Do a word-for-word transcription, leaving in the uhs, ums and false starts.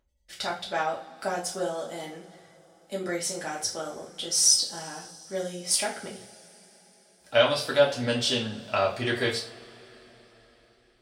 We've talked about God's will, and embracing God's will just uh, really struck me. I almost forgot to mention uh, Peter Kreeft's